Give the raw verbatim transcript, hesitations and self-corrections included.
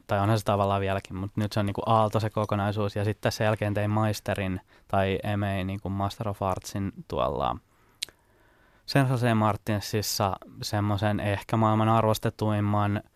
tai onhan se tavallaan vieläkin, mutta nyt se on niin kuin aalto se kokonaisuus. Ja sitten sen jälkeen tein maisterin tai M A niin kuin Master of Artsin tuolla Central Saint Martinsissa semmoisen ehkä maailman arvostetuimman